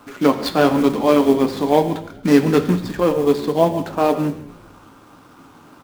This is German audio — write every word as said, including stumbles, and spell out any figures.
Ich will auch zweihundert Euro Restaurantgut, nee, hundertfünfzig Euro Restaurantguthaben.